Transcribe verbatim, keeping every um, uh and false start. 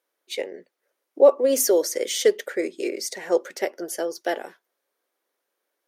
What resources should crew use to help protect themselves better?